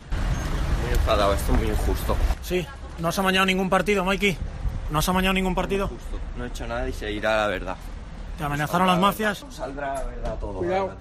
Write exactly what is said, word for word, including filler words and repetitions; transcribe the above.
Muy enfadado, esto es muy injusto. Sí, no has amañado ningún partido, Mikey. ¿No has amañado ningún partido? Justo. No he hecho nada y se irá la verdad. ¿Te amenazaron las mafias? Saldrá la verdad todo. Cuidado.